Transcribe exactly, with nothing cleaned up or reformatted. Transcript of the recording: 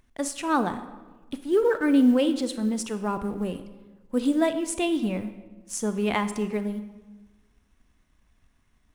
Estrella, if you were earning wages from Mister Robert Wade, would he let you stay here? Sylvia asked eagerly.